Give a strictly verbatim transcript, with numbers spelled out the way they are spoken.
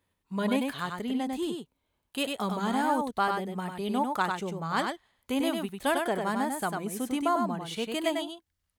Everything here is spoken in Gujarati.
મને ખાતરી નથી કે અમારા ઉત્પાદન માટેનો કાચો માલ તેને વિતરણ કરવાના સમય સુધીમાં મળશે કે નહીં.